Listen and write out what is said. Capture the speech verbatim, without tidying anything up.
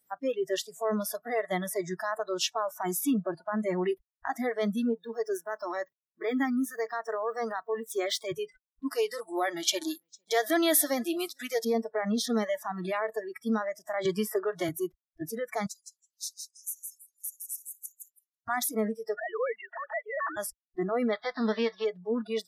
Apelit është i formës së prerë dhe nëse gjykata do të shpallë fajësinë për të pandehurit, atëherë vendimi duhet të zbatohet brenda njëzet e katër orëve nga policia e shtetit, duke i dërguar në qeli. Gjatë dhënies së vendimit pritet të jenë të pranishëm edhe familjarët të viktimave të tragjedisë së Gërdecit, të cilët kanë marsin e vitit të kaluar, gjykata e Tiranës dënoi me tetëmbëdhjetë vjet burg ish